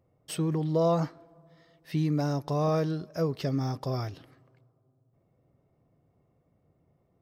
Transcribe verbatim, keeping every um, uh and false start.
رسول الله فيما قال أو كما قال.